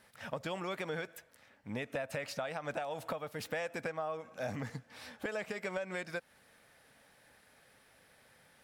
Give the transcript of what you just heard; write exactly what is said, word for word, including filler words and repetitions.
Und darum schauen wir heute nicht den Text an. Ich habe mir den Aufgabe für später mal. Ähm, vielleicht irgendwann wieder.